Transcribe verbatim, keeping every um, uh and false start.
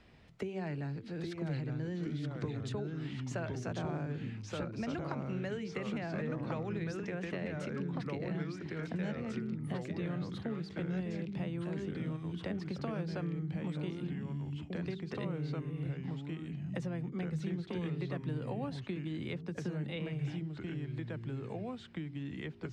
Der, eller det skulle vi have det med i bog to. Så, så der, så, men nu kom den med i den her lovløse. Det er også der, jeg tænker, måske er med. Altså, det er jo en utrolig spændende periode i dansk historie, som måske lidt, altså man kan sige, måske lidt er blevet overskygget i eftertiden af, man kan sige, måske lidt er blevet overskygget i eftertiden